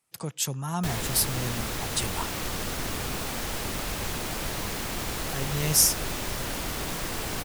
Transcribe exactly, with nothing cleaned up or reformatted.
Všetko, čo máme a čo sme len od teba. Aj dnes